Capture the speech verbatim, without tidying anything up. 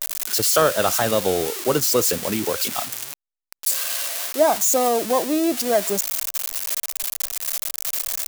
To start at a high level, what is Listen? What are you working on? Yeah, so what we do at Disc